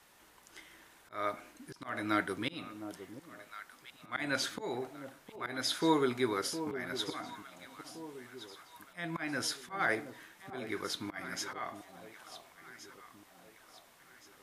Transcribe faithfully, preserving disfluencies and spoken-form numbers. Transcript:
uh, is not in our domain. Minus four, minus four will give us minus one. And minus five will give us minus half.